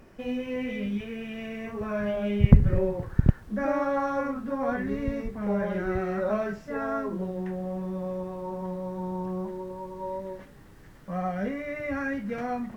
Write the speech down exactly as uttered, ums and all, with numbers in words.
Ілий друг дав долі пояся луг. Ай, айдем